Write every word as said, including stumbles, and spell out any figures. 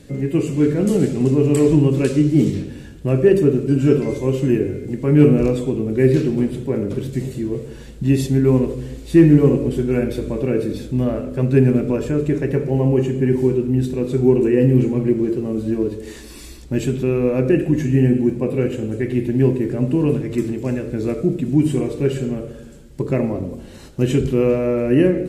Не то чтобы экономить, но мы должны разумно тратить деньги. Но опять в этот бюджет у нас вошли непомерные расходы на газету «Муниципальная перспектива» десять миллионов. семь миллионов мы собираемся потратить на контейнерные площадки, хотя полномочия переходят администрации города, и они уже могли бы это нам сделать. Значит, опять кучу денег будет потрачено на какие-то мелкие конторы, на какие-то непонятные закупки, будет все растащено по карманам. Значит, я